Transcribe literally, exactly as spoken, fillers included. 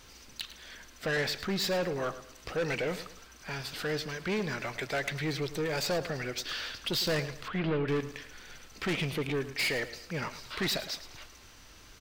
various preset or primitive, as the phrase might be. Now don't get that confused with the S L primitives. I'm just saying preloaded, pre-configured shape, you know, presets.